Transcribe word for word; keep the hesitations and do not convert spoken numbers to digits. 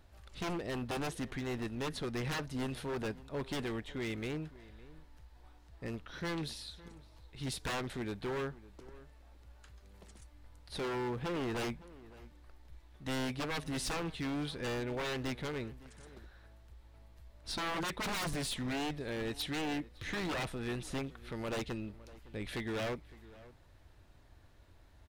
him and Dennis, they pre-naded mid, so they have the info that okay, there were two A main. And Crims, he spammed through the door. So hey, like, they give off these sound cues, and why aren't they coming? So Liquid has this read. Uh, it's really purely off of instinct, from what I can like figure out.